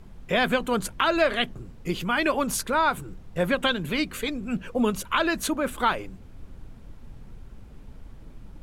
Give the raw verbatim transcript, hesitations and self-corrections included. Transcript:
Er wird uns alle retten. Ich meine uns Sklaven. Er wird einen Weg finden, um uns alle zu befreien.